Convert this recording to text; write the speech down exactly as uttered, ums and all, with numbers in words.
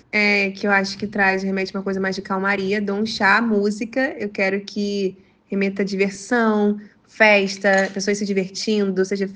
É, que eu acho que traz, remete uma coisa mais de calmaria. Dom Chá, música, eu quero que remeta diversão, festa, pessoas se divertindo, seja